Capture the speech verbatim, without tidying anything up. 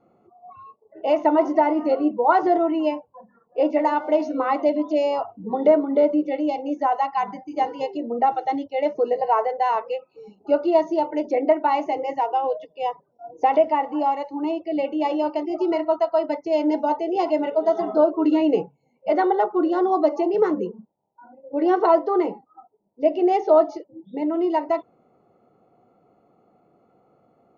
ਇਹ ਸਮਝਦਾਰੀ ਦੇਣੀ बहुत जरूरी है। ये जड़ा अपने समाज दे विच मुंडे मुंडे दी जड़ी इन्नी ज़्यादा कर दी जाती है कि मुंडा पता नहीं किहड़े फुल लगा दिंदा आके, क्योंकि असी अपने जेंडर बायस इन्ने ज़्यादा हो चुके हैं। साडे घर दी औरत हुणे एक लेडी आई है, कहती जी मेरे को तो कोई बच्चे इन्ने बहुते नहीं है, मेरे को तो सिर्फ दो कुड़ियां ही ने। इहदा मतलब कुड़ियां नूं बच्चे नहीं मानदी, कुड़ियां फालतू ने। लेकिन ये सोच मैनूं नहीं लगता